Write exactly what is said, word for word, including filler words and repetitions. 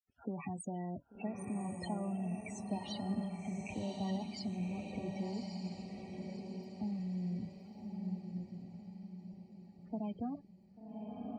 who has a personal tone and expression and clear direction in what they do. Um, but I don't